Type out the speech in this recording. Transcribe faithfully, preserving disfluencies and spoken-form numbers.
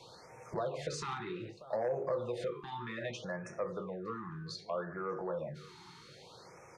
Like Fasadi, all of the football management of the Maroons are Uruguayan.